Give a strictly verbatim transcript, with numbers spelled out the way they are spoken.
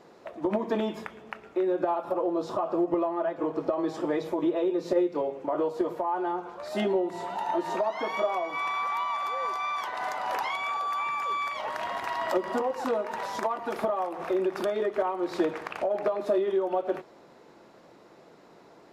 We moeten niet inderdaad gaan onderschatten hoe belangrijk Rotterdam is geweest voor die ene zetel, waardoor Sylvana Simons, een zwarte vrouw, een trotse zwarte vrouw in de Tweede Kamer zit. Ook dankzij jullie, omdat er